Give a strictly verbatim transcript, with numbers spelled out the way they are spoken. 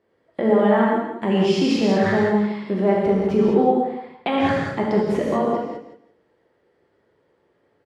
לעולם האישי שלכם, ואתם תראו איך התוצאות